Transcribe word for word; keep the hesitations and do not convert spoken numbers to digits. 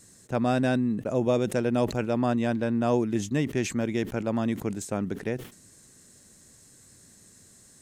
تەمانەن ئەو بابەتە لە ناو پەرلەمانیان لە ناو لجنەی پێشمەرگەی پەرلەمانی کوردستان بکرێت؟